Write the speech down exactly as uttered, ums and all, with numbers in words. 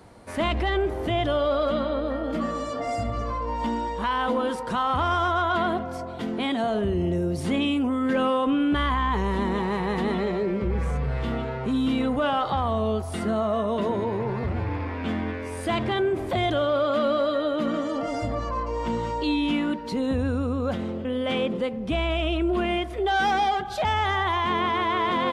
Second fiddle, I was caught in a losing romance. You were also second fiddle. You too played the game with no chance.